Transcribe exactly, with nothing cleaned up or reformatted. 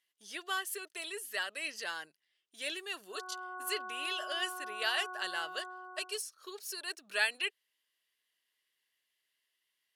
یہ باسیو تیلہِ زیادے جان ییٚلہ مےٚ وُچھ ز ڈیل ٲس رعایت علاوٕ أکس خوبصورت برانڈڈ